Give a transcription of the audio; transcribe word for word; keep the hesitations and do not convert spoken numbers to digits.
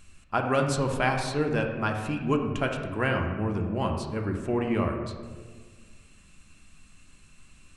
I'd run so fast, sir, that my feet wouldn't touch the ground more than once every forty yards.